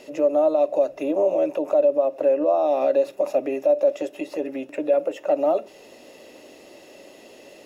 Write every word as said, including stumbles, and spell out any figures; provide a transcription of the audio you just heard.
regional Aquatim, în momentul în care va prelua responsabilitatea acestui serviciu de apă și canal,